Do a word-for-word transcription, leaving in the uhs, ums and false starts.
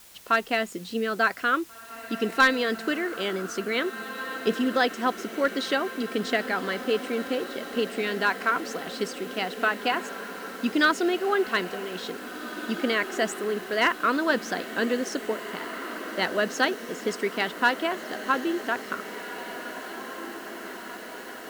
podcast at gmail dot com. You can find me on Twitter and Instagram. If you'd like to help support the show, you can check out my Patreon page at patreon dot com slash historycashpodcast. You can also make a one-time donation. You can access the link for that on the website under the support tab. That website is history cash podcast dot podbean dot com.